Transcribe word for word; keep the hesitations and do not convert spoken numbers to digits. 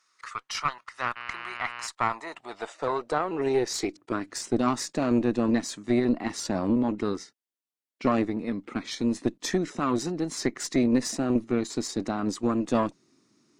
for trunk that can be expanded with the fold-down rear seatbacks that are standard on S V and S L models. Driving impressions: the two thousand sixteen Nissan Versa sedans one.